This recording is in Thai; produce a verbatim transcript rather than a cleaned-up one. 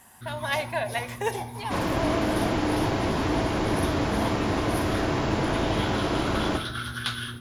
ทำไมเกิดอะไรขึ้นเนี่ย